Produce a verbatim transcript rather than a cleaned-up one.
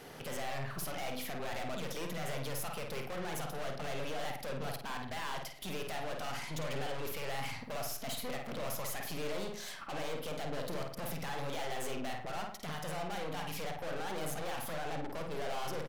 kétezer-huszonegy februárjában jött létre, ez egy szakértői kormányzat volt, amely a legtöbb nagy párt beállt, kivétel volt a George Meloni féle olasz testvérek, vagy Olaszország fivérei, amely egyébként ebből tudott profitálni, hogy ellenzékbe maradt. Tehát ez a Mario Draghi féle kormány, ez a nyár folyamán megbukott, mivel az